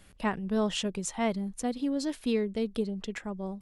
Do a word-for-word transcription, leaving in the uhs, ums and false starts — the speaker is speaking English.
Captain Bill shook his head and said he was afeard they'd get into trouble.